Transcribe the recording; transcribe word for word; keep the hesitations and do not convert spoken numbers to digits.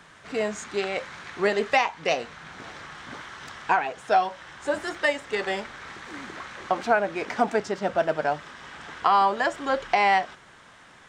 Kids get really fat day. Alright, so since it's Thanksgiving, I'm trying to get competitive, um, let's look at